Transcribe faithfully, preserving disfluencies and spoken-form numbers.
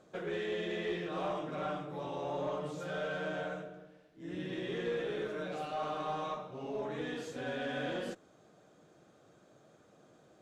Vida un gran concert, y resta puris est.